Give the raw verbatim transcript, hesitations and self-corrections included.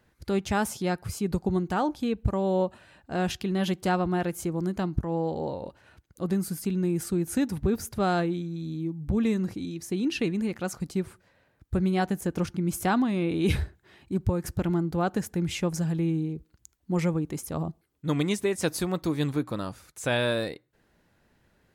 В той час, як всі документалки про е, шкільне життя в Америці, вони там про один суцільний суїцид, вбивства і булінг і все інше. І він якраз хотів поміняти це трошки місцями і, і поекспериментувати з тим, що взагалі може вийти з цього. Ну, мені здається, цю мету він виконав. Це